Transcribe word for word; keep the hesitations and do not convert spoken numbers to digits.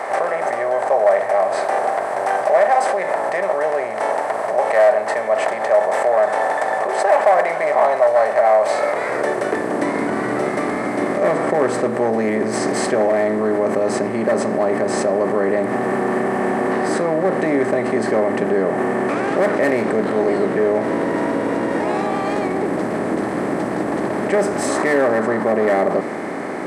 Pretty view of the lighthouse. The lighthouse we didn't really look at in too much detail before. Who's that hiding behind the lighthouse? Of course the bully is still angry with us and he doesn't like us celebrating. So what do you think he's going to do? What any good bully would do? Just scare everybody out of the